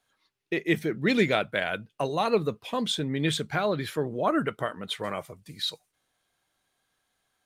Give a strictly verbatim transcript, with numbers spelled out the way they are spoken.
if it really got bad, a lot of the pumps in municipalities for water departments run off of diesel.